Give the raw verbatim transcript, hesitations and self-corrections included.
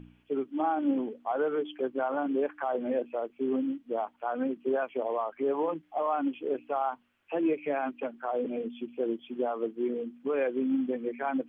تركمان وعربش كزعلان ليخ قائمة أساسيون قائمة سياسي عراقيون أوانش إساء هل كان قائمة شيء سريع جاوزين ويبين دنيا كانت